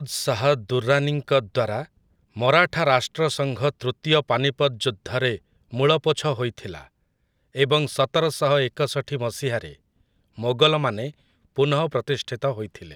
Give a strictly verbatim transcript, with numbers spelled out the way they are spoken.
ଶାହ ଦୁର୍ରାନୀଙ୍କ ଦ୍ୱାରା ମରାଠା ରାଷ୍ଟ୍ରସଙ୍ଘ ତୃତୀୟ ପାନିପତ୍ ଯୁଦ୍ଧରେ ମୂଳପୋଛ ହୋଇଥିଲା ଏବଂ ସତରଶହ ଏକଷଠି ମସିହାରେ ମୋଗଲମାନେ ପୁନଃପ୍ରତିଷ୍ଠିତ ହୋଇଥିଲେ ।